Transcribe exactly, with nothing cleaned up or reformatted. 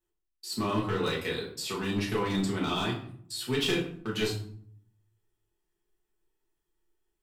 smoke or like a syringe going into an eye, switch it or just